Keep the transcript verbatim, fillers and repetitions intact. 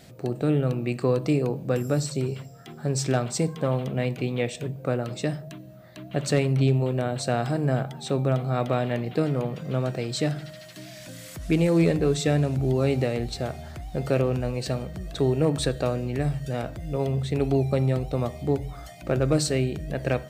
putol ng bigote o balbas si Hans Langsit noong nineteen years old pa lang siya. At sa hindi mo naasahan na sobrang haba na nito noong namatay siya. Biniuwian daw siya ng buhay dahil sa nagkaroon ng isang sunog sa town nila na noong sinubukan niyang tumakbo palabas ay natrap